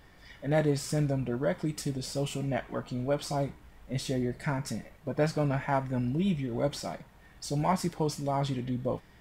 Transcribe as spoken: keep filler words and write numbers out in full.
and that is send them directly to the social networking website and share your content. But that's going to have them leave your website. So Mossy Post allows you to do both.